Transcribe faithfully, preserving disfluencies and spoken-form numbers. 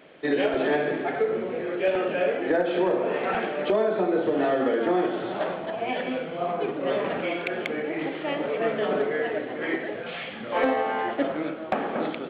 Yeah, I couldn't get on that. Yeah, sure. Join us on this one now, everybody. Join us.